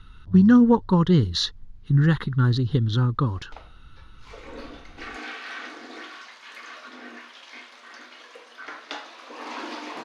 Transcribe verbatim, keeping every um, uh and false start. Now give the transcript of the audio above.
We know what God is in recognising him as our God.